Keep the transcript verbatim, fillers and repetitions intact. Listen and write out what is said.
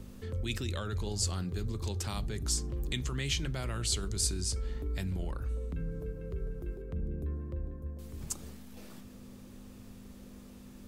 weekly articles on biblical topics, information about our services, and more.